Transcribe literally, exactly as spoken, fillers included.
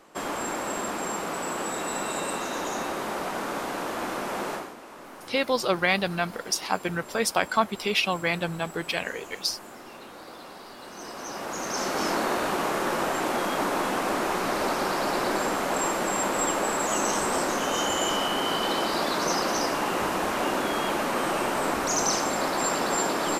Tables of random numbers have been replaced by computational random number generators.